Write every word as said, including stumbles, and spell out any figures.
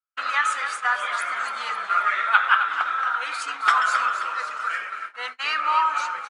Ya se está destruyendo. Es imposible. Tenemos